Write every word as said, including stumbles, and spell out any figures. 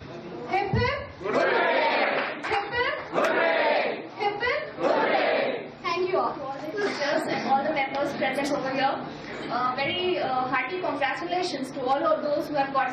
Hip hip. Hooray! Hip hip. Hooray! Hip hip. Hooray! Thank you all. To all the teachers and all the members present over here, uh, very uh, hearty congratulations to all of those who have got